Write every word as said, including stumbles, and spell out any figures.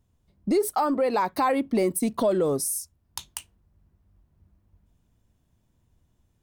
Dis umbrella carry plenty colours.